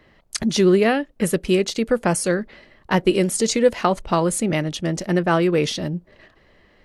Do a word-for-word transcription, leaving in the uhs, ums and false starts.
Julia is a P H D professor at the Institute of Health Policy Management and Evaluation